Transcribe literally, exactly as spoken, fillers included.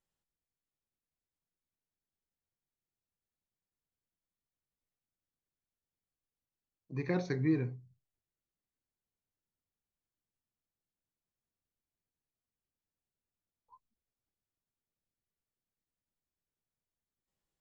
دي كارثة كبيرة.